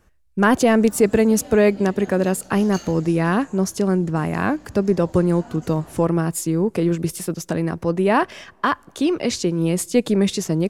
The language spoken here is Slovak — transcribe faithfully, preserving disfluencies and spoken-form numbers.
Máte ambície preniesť projekt napríklad raz aj na pódia, no ste len dvaja. Kto by doplnil túto formáciu, keď už by ste sa dostali na pódia? A kým ešte nie ste, kým ešte sa